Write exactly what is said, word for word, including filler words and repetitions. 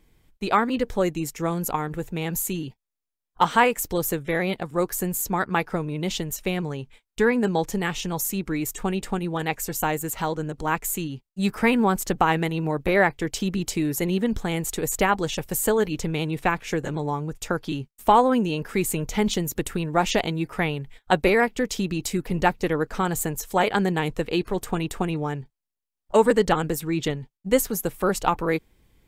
The Army deployed these drones armed with MAM-C, a high-explosive variant of Roksun's smart micro-munitions family, during the multinational Seabreeze twenty twenty-one exercises held in the Black Sea. Ukraine wants to buy many more Bayraktar T B twos and even plans to establish a facility to manufacture them along with Turkey. Following the increasing tensions between Russia and Ukraine, a Bayraktar T B two conducted a reconnaissance flight on the ninth of April twenty twenty-one over the Donbas region. This was the first operation